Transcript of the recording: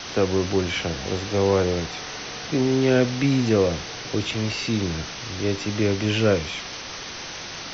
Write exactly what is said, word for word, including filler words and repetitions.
с тобой больше разговаривать. Ты меня обидела очень сильно. Я тебе обижаюсь.